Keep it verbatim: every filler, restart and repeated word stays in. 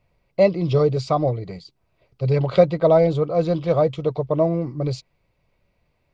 and enjoy the summer holidays. The Democratic Alliance would urgently write to the Kopanong municipality